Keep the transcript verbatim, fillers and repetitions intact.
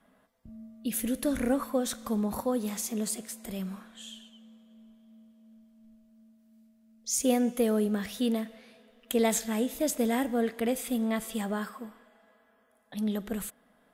y frutos rojos como joyas en los extremos. Siente o imagina que las raíces del árbol crecen hacia abajo, en lo profundo.